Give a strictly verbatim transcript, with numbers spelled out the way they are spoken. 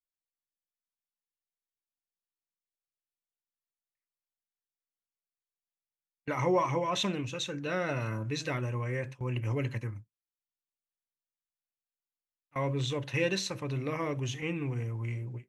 لا، هو هو اصلا المسلسل ده بيزد على روايات، هو اللي هو اللي كاتبها. اه بالظبط، هي لسه فاضل لها جزئين و... و... و...